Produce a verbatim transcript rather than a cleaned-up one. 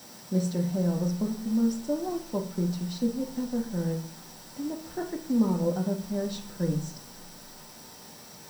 Mister Hale was one of the most delightful preachers she had ever heard, and the perfect model of a parish priest.